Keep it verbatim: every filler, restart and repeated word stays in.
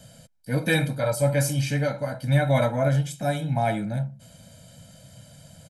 Eu tento, cara, só que assim, chega que nem agora. Agora a gente tá em maio, né?